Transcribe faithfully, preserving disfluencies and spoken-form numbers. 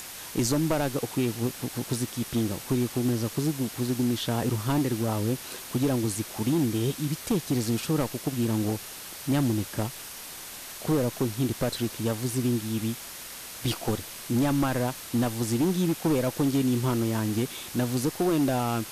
izo mbaraga ukwiye kuzikipinga, ukwiye kumeza kuzigumisha iruhande rwawe kugira ngo zikurinde ibitekerezo bishobora kukubwira ngo nyamuneka kubera ko Nkindi Patrick yavuze ibi ngibi bikore, nyamara navuze ibi ngibi kubera ko ngiye n'impano yanjye, navuze ko wenda